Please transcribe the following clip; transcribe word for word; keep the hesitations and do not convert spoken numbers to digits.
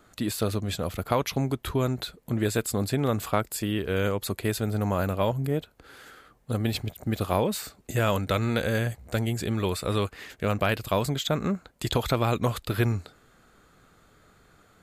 Die ist da so ein bisschen auf der Couch rumgeturnt und wir setzen uns hin und dann fragt sie, äh, ob es okay ist, wenn sie nochmal eine rauchen geht. Und dann bin ich mit, mit raus. Ja, und dann, äh, dann ging es eben los. Also wir waren beide draußen gestanden. Die Tochter war halt noch drin.